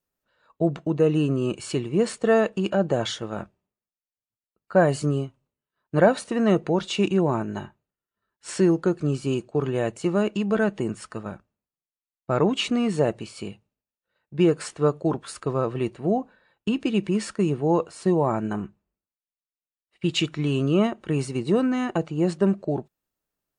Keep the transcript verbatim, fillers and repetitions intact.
Об удалении Сильвестра и Адашева. Казни. Нравственная порча Иоанна. Ссылка князей Курлятьева и Баратынского. Поручные записи. Бегство Курбского в Литву и переписка его с Иоанном. Впечатление, произведенное отъездом Курб.